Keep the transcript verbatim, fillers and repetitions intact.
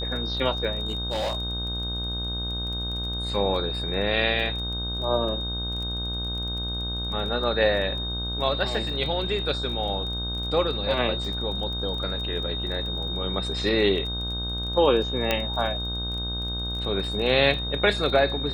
感じしますよね、日本は。そうですね。うん。まあ、なので、まあ、私たち日本人としても、ドルのやっぱ軸を持っておかなければいけないとも思いますし、そうですね、はい。そうですね。やっぱりその外国